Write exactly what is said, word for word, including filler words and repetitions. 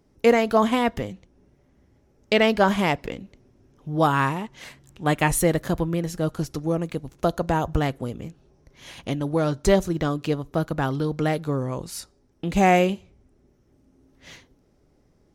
It ain't gonna happen. It ain't gonna happen. Why? Like I said a couple minutes ago, because the world don't give a fuck about black women. And the world definitely don't give a fuck about little black girls. Okay?